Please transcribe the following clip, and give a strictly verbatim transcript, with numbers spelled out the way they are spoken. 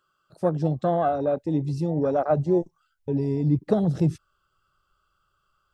Chaque fois que j'entends à la télévision ou à la radio les, les camps de réfugiés,